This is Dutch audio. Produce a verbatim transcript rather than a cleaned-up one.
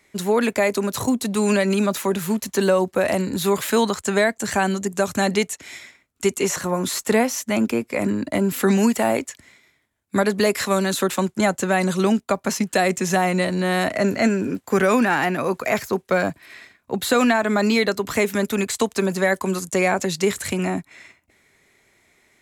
verantwoordelijkheid om het goed te doen en niemand voor de voeten te lopen en zorgvuldig te werk te gaan, dat ik dacht, nou, dit, dit is gewoon stress, denk ik, en, en vermoeidheid. Maar dat bleek gewoon een soort van ja, te weinig longcapaciteit te zijn en, uh, en, en corona. En ook echt op, uh, op zo'n nare manier dat op een gegeven moment toen ik stopte met werken omdat de theaters dicht gingen,